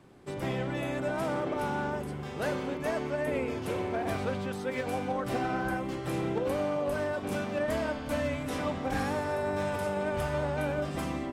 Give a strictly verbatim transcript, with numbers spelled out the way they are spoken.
Spirit abides, let the death angel pass. Let's just sing it one more time. Oh, let the death angel pass.